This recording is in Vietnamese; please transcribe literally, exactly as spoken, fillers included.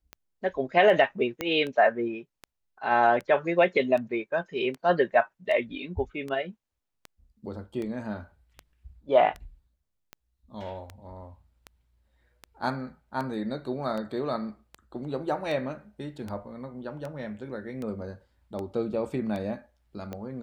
Nó cũng khá là đặc biệt với em tại vì ờ, trong cái quá trình làm việc đó thì em có được gặp đạo diễn của phim ấy. Bộ thật chuyên á hả? Dạ. Ồ, ồ. Anh anh thì nó cũng là kiểu là cũng giống giống em á, cái trường hợp nó cũng giống giống em, tức là cái người mà đầu tư cho phim này á là một cái